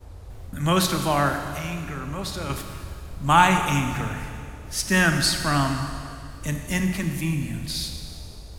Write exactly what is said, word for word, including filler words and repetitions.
Most of our anger, most of my anger stems from an inconvenience